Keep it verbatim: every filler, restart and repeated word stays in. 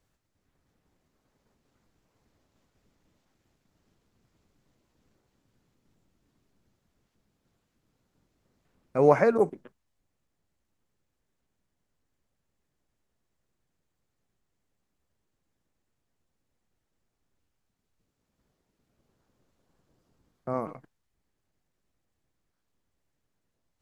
هو حلو. اه